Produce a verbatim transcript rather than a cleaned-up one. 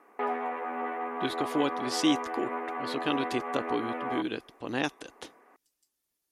Du ska få ett visitkort och så kan du titta på utbudet på nätet.